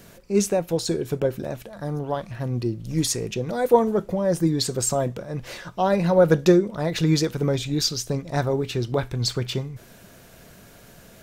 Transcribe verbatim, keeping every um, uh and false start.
is therefore suited for both left and right-handed usage, and not everyone requires the use of a side button. I, however, do. I actually use it for the most useless thing ever, which is weapon switching.